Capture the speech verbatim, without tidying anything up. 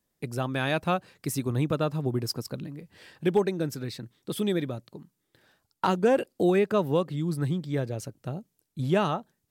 Exam में आया था, किसी को नहीं पता था, वो भी डिस्कस कर लेंगे। रिपोर्टिंग कंसिडरेशन, तो सुनिए मेरी बात को, अगर ओए का वर्क यूज नहीं किया जा सकता या